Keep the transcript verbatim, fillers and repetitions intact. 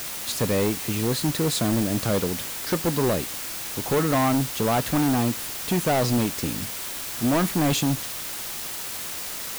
today as you listen to a sermon entitled Triple Delight, recorded on July twenty-ninth, two thousand eighteen. For more information,